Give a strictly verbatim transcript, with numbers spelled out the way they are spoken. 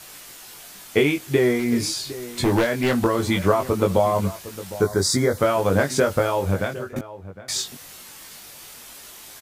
Eight days to Randy Ambrosie dropping the bomb that the C F L and X F L have entered.